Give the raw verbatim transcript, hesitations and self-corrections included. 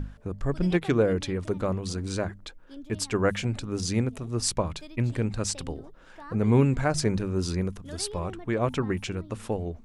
The perpendicularity of the gun was exact, its direction to the zenith of the spot incontestable, and the moon passing to the zenith of the spot, we ought to reach it at the full.